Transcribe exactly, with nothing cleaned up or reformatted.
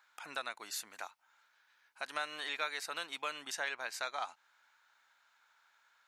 판단하고 있습니다. 하지만 일각에서는 이번 미사일 발사가